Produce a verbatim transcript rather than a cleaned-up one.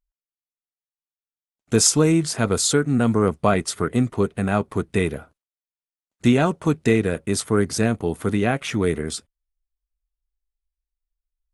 The slaves have a certain number of bytes for input and output data. The output data is, for example, for the actuators,